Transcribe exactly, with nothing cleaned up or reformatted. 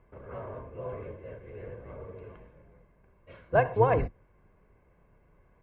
Likewise,